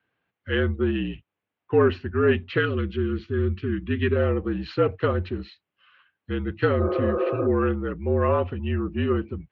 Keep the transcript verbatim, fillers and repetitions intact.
And the, of course, the great challenge is then to dig it out of the subconscious and to come to fore. And the more often you review it, the